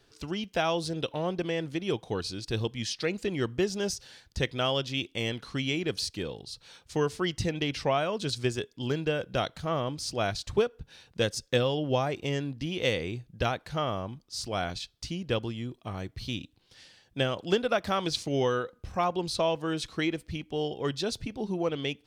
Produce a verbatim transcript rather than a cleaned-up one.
three thousand on-demand video courses to help you strengthen your business, technology, and creative skills. For a free ten-day trial, just visit lynda.com slash TWIP. That's L-Y-N-D-A dot com slash T W I P. Now, lynda dot com is for problem solvers, creative people, or just people who want to make